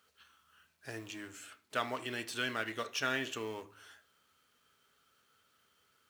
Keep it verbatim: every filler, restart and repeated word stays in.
and you've done what you need to do, maybe got changed or